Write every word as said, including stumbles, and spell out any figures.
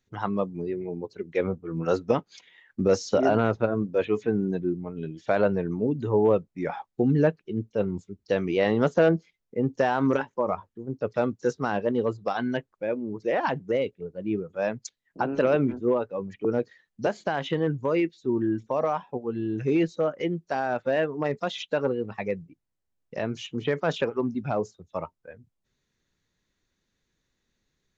محمد منير مطرب جامد بالمناسبة. بس انا جدا. فاهم بشوف ان الم- فعلا المود هو بيحكم لك انت المفروض تعمل يعني مثلا. انت يا عم رايح فرح، شوف انت فاهم بتسمع اغاني غصب عنك فاهم وتلاقيها عاجباك الغريبة فاهم. حتى لو هي مش مم. ذوقك او مش لونك، بس عشان الفايبس والفرح والهيصة انت فاهم وما ينفعش تشتغل غير الحاجات دي. يعني مش مش هينفع تشغلهم ديب هاوس في الفرح فاهم.